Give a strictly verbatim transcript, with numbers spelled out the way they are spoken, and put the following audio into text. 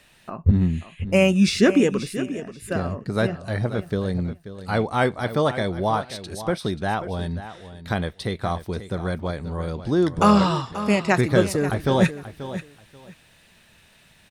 Mm-hmm. And you should be able to see it. So, because yeah, I, I have a feeling, I, I, I feel like I watched, especially that one, kind of take off with the Red, White, and Royal Blue book. Oh, fantastic! Because I feel like I feel like.